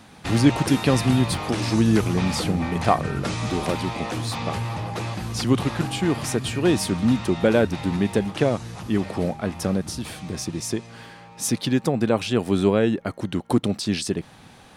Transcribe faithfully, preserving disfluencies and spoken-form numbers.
Vous écoutez quinze minutes pour jouir, l'émission métal de Radio Campus Paris. Si votre culture saturée se limite aux ballades de Metallica et aux courants alternatifs d'A C D C, c'est qu'il est temps d'élargir vos oreilles à coups de coton-tiges électriques.